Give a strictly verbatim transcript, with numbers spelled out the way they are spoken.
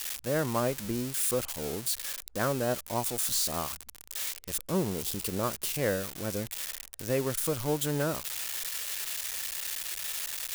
there might be footholds down that awful facade. If only he could not care whether they were footholds or no.